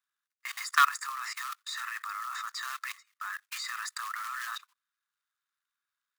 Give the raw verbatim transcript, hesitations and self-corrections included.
En esta restauración se reparó la fachada principal y se restauraron las